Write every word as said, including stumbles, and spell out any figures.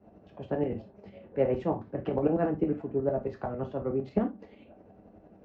les costaneres. Per això, perquè volem garantir el futur de la pesca a la nostra província,